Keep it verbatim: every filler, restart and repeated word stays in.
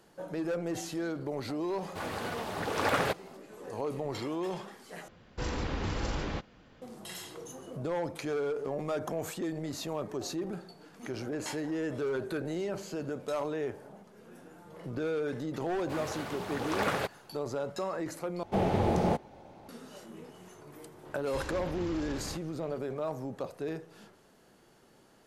Mesdames, Messieurs, bonjour. Rebonjour. Donc, euh, on m'a confié une mission impossible que je vais essayer de tenir, c'est de parler de, d'Hydro et de l'encyclopédie dans un temps extrêmement... Alors, quand vous, si vous en avez marre, vous partez.